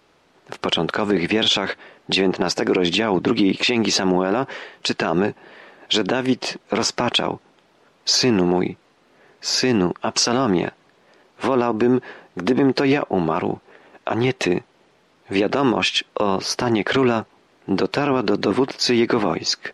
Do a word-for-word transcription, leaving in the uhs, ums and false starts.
W początkowych wierszach dziewiętnastego rozdziału drugiej Księgi Samuela czytamy, że Dawid rozpaczał: synu mój, synu Absalomie, wolałbym, gdybym to ja umarł, a nie ty. Wiadomość o stanie króla dotarła do dowódcy jego wojsk.